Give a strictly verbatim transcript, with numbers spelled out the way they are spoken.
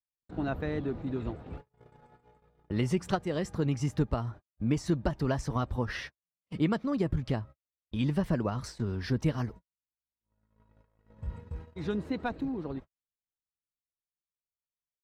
qu'on a fait depuis deux ans. Les extraterrestres n'existent pas, mais ce bateau-là s'en rapproche. Et maintenant, il n'y a plus qu'à. Il va falloir se jeter à l'eau. Je ne sais pas tout aujourd'hui.